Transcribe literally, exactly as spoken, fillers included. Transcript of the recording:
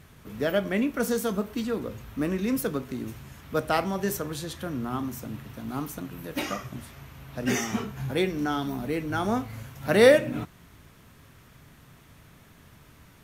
There are many processes of Bhakti Yoga, many limbs of Bhakti Yoga. But Tarmade Sarvashreshta Nam Sankirtan. Nam Sankirtan, that's top. Hare Nama, Hare Nama, Hare Nama.